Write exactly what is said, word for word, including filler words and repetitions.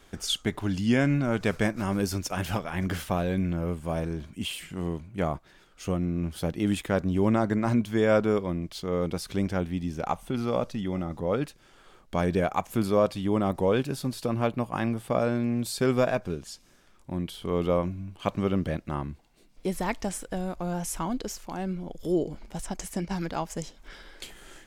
Jetzt spekulieren, der Bandname ist uns einfach eingefallen, weil ich ja schon seit Ewigkeiten Jona genannt werde und das klingt halt wie diese Apfelsorte Jona Gold. Bei der Apfelsorte Jona Gold ist uns dann halt noch eingefallen Silver Apples und da hatten wir den Bandnamen. Ihr sagt, dass äh, euer Sound ist vor allem roh. Was hat es denn damit auf sich?